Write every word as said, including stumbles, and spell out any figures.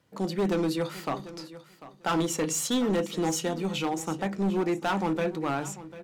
conduit à de mesures fortes. Parmi celles-ci, une aide financière d'urgence, un pack nouveau départ dans le Val d'Oise,